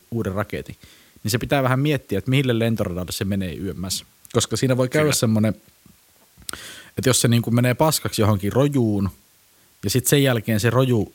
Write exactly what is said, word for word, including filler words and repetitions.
uuden raketin, niin se pitää vähän miettiä, että mille lentoradalle se menee yömmässä. Koska siinä voi käydä semmoinen, että jos se niin kuin menee paskaksi johonkin rojuun, ja sitten sen jälkeen se roju